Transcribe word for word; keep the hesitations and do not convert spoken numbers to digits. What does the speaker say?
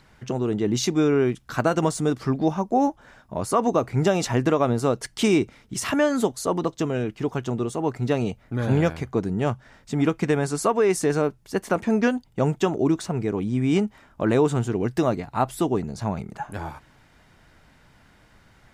정도로 이제 리시브를 가다듬었음에도 불구하고 어, 서브가 굉장히 잘 들어가면서 특히 이 삼 연속 서브 득점을 기록할 정도로 서브가 굉장히 네. 강력했거든요. 지금 이렇게 되면서 서브 에이스에서 세트당 평균 영 점 오육삼 개로 이 위인 레오 선수를 월등하게 앞서고 있는 상황입니다. 야.